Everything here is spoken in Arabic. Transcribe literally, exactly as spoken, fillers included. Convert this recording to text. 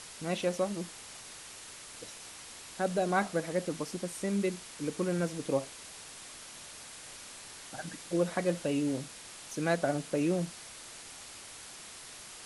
ماشي يا صاحبي. بس هبدأ معاك بالحاجات البسيطة السيمبل اللي كل الناس بتروح. عندك أول حاجة الفيوم. سمعت عن الفيوم؟